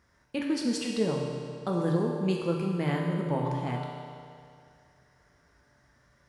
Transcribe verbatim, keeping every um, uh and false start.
It was Mister Dill, a little, meek-looking man with a bald head.